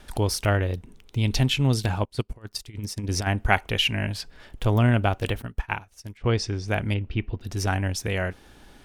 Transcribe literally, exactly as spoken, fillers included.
school started, the intention was to help support students and design practitioners to learn about the different paths and choices that made people the designers they are.